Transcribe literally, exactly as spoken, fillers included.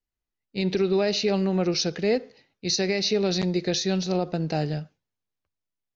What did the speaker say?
Introdueixi el número secret i segueixi les indicacions de la pantalla.